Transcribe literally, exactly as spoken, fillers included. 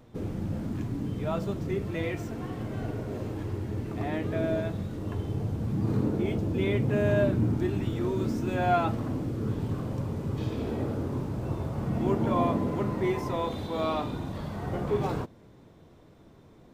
You also three plates, and uh, each plate uh, will use uh, wood, uh, wood piece of uh, twenty-one.